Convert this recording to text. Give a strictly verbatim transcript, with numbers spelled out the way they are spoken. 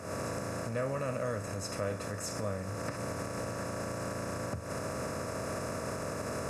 No one on Earth has tried to explain.